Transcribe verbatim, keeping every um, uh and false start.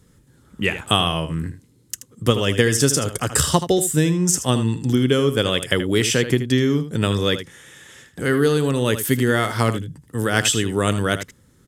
Yeah. Um, but, but like, like there's just a, a couple things on Ludo that like I wish I could do, and I was like, I really want to like figure out how to actually run ret-